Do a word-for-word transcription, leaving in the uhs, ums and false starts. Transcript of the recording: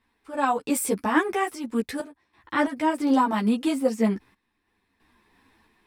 फोराव इसेबां गाज्रि बोथोर आरो गाज्रि लामानि गेजेरजों।